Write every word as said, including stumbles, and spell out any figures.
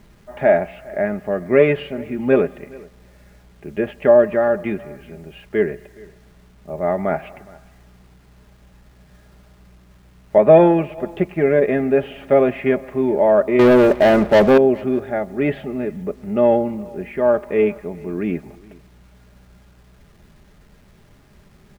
task and for grace and humility to discharge our duties in the spirit of our Master. For those particularly in this fellowship who are ill, and for those who have recently known the sharp ache of bereavement,